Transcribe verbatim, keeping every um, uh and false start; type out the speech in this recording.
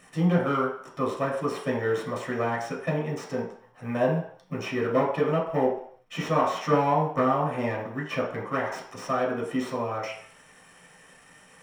It seemed to her that those lifeless fingers must relax at any instant, and then, when she had about given up hope, she saw a strong brown hand reach up and grasp the side of the fuselage.